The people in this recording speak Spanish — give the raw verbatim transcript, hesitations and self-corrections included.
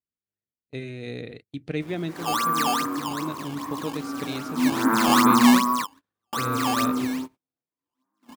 Eh, y previamente, de hecho, había tenido una un poco de experiencias en el que eh,